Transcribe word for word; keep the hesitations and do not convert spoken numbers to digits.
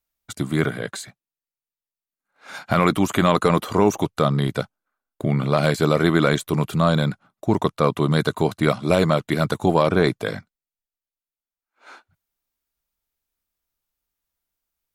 virheeksi. Hän oli tuskin alkanut rouskuttaa niitä, kun läheisellä rivillä istunut nainen kurkottautui meitä kohti ja läimäytti häntä kovaa reiteen.